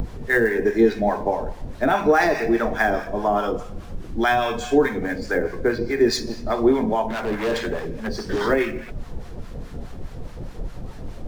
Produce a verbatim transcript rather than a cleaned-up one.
area that is Mark Park. And I'm glad that we don't have a lot of loud sporting events there, because it is, we went walking out there yesterday, and it's a great